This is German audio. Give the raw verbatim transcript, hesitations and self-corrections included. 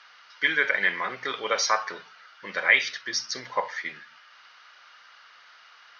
bildet einen Mantel oder Sattel und reicht bis zum Kopf hin.